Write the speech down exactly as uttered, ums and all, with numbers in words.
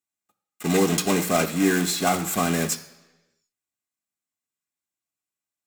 For more than twenty-five years, Yahoo Finance